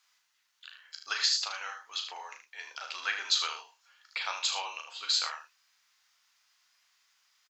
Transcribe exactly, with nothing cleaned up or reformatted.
Lichtsteiner was born in Adligenswil, Canton of Lucerne.